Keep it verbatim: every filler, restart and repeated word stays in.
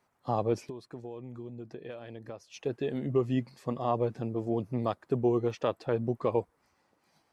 Arbeitslos geworden gründete er eine Gaststätte im überwiegend von Arbeitern bewohnten Magdeburger Stadtteil Buckau.